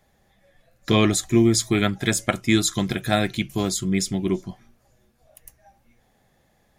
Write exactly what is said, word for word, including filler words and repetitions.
Todos los clubes juegan tres partidos contra cada equipo de su mismo grupo.